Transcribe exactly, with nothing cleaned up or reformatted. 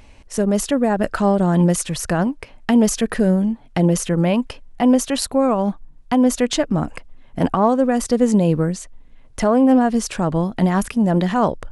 So Mister Rabbit called on Mister Skunk, and Mister Coon, and Mister Mink, and Mister Squirrel, and Mister Chipmunk, and all the rest of his neighbors, telling them of his trouble and asking them to help.